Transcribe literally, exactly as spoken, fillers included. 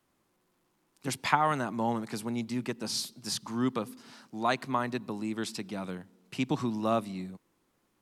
There's power in that moment because when you do get this, this group of like-minded believers together, people who love you,